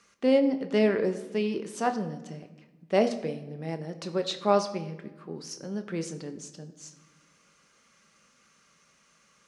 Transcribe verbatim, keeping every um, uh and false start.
Then there is the sudden attack, that being the manner to which Crosbie had recourse in the present instance.